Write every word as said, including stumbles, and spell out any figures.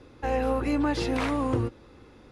होगी मशहूर।